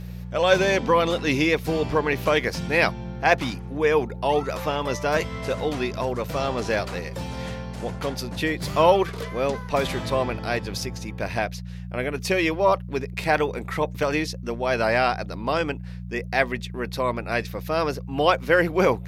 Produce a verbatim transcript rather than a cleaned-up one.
Hello there, Brian Litley here for Primary Focus. Now, happy World Old Farmers Day to all the older farmers out there. What constitutes old? Well, post-retirement age of sixty perhaps. And I'm going to tell you what, with cattle and crop values the way they are at the moment, the average retirement age for farmers might very well